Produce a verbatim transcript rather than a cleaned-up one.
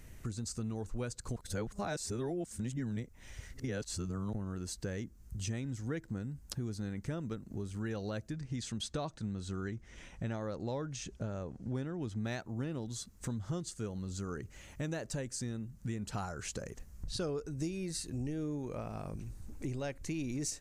Presents the Northwest class unit. Yes, the owner of the state. James Rickman, who is an incumbent, was reelected. He's from Stockton, Missouri. And our at-large uh, winner was Matt Reynolds from Huntsville, Missouri. And that takes in the entire state. So these new um, electees